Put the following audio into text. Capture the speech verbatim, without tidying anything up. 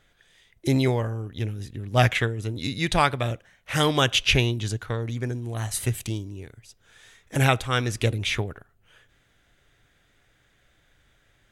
in your, you know, your lectures, and you, you talk about how much change has occurred even in the last fifteen years and how time is getting shorter.